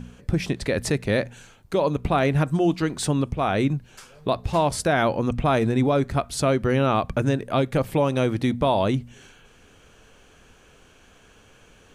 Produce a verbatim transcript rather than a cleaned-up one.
pushing it to get a ticket. Got on the plane, had more drinks on the plane, like passed out on the plane. Then he woke up sobering up, and then I got flying over Dubai.